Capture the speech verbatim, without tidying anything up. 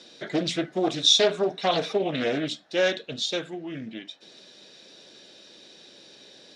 Americans reported several Californios dead and several wounded.